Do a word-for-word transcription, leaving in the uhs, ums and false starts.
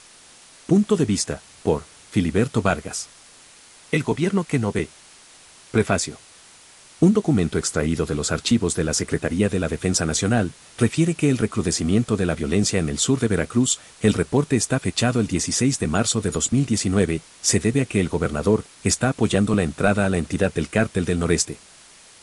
Punto de vista, por Filiberto Vargas. El gobierno que no ve. Prefacio. Un documento extraído de los archivos de la Secretaría de la Defensa Nacional refiere que el recrudecimiento de la violencia en el sur de Veracruz, el reporte está fechado el dieciséis de marzo de dos mil diecinueve, se debe a que el gobernador está apoyando la entrada a la entidad del Cártel del Noreste.